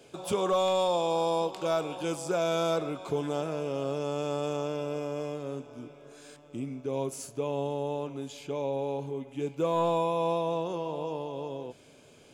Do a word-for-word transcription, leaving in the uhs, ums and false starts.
تو را غرق زر کند. این داستان شاه و گدا